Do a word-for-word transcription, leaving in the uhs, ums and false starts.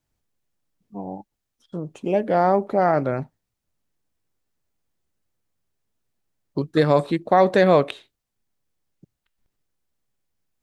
Nossa, que legal, cara. O T-Rock, qual o T-Rock?